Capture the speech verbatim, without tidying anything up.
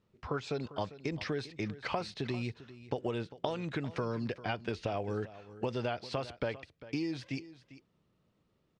person of interest in custody, but what is unconfirmed at this hour, whether that suspect is the